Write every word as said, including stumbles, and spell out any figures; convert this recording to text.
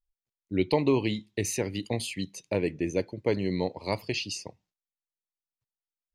Le tandoori est servi ensuite avec des accompagnements rafraîchissants.